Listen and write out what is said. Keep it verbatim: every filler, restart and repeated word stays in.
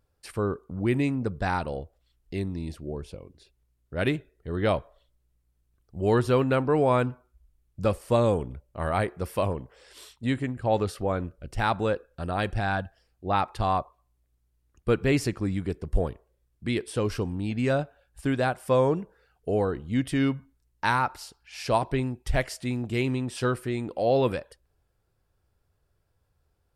for winning the battle in these war zones. Ready? Here we go. War zone number one, the phone. All right, the phone. You can call this one a tablet, an iPad, laptop, but basically you get the point. Be it social media through that phone or YouTube, apps, shopping, texting, gaming, surfing, all of it.